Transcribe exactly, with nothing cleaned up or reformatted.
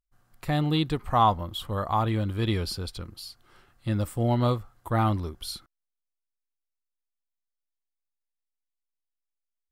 can lead to problems for audio and video systems in the form of ground loops.